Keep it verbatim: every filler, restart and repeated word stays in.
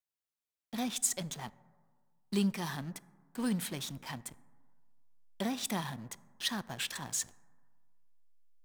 Rechts entlang. Linker Hand, Grünflächenkante. Rechter Hand, Schaperstraße.